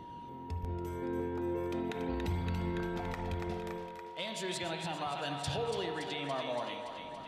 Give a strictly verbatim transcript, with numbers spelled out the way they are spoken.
Andrew's going to come up and totally redeem our morning.